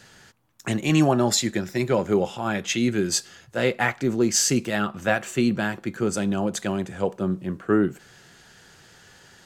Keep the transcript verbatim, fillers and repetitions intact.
and anyone else you can think of who are high achievers, they actively seek out that feedback because they know it's going to help them improve.